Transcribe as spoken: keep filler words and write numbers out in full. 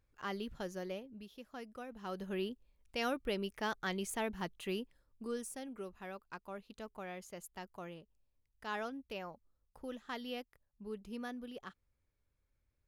আলী ফজলে বিশেষজ্ঞৰ ভাও ধৰি তেওঁৰ প্ৰেমিকা আনিছাৰ ভাতৃ গুলছন গ্ৰোভাৰক আকৰ্ষিত কৰাৰ চেষ্টা কৰে কাৰণ তেওঁ খুলশালিয়েক বুদ্ধিমান বুলি আশা কৰে।